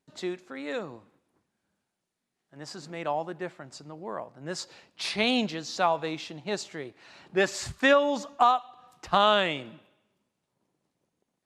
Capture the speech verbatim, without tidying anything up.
substitute for you. And this has made all the difference in the world. And this changes salvation history. This fills up time.